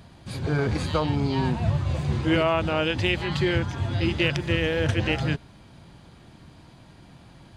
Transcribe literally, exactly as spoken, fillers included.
Uh, is het dan... Ja, nou dat heeft natuurlijk... Ik denk de gedichten...